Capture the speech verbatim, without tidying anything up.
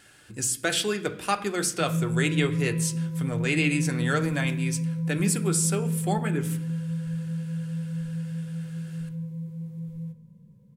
Especially the popular stuff, the radio hits from the late eighties and the early nineties, that music was so formative.